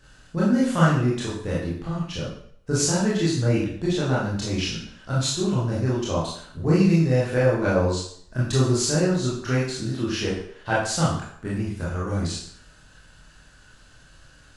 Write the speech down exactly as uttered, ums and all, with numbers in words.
When they finally took their departure, the savages made bitter lamentation and stood on the hilltops, waving their farewells until the sails of Drake's little ship had sunk beneath the horizon.